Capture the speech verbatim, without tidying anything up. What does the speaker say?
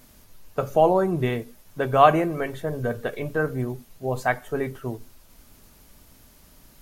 The following day, The Guardian mentioned that the interview was actually true.